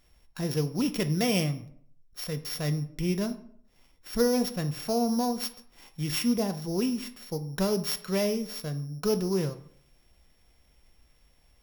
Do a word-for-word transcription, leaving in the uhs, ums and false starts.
As a wicked man, said Saint Peter, first and foremost, you should have wished for God's grace and goodwill.